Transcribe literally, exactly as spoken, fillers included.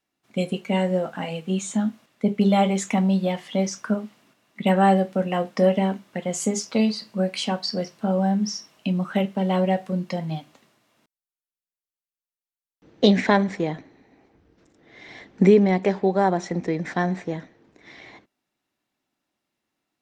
dedicado a Edisa, de Pilar Escamilla Fresco, grabado por la autora para Sisters Workshops with Poems y mujer palabra punto net. Infancia. Dime a qué jugabas en tu infancia.